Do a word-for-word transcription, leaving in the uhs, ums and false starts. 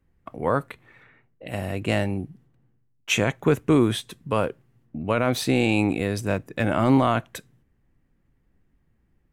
work. Uh, again, check with Boost, but what I'm seeing is that an unlocked